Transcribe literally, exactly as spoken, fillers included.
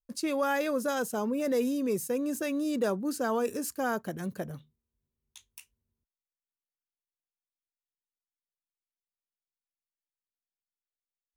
cewa yau za a samu yanayi mai sanyi-sanyi da busawar iska kaɗan-kaɗan.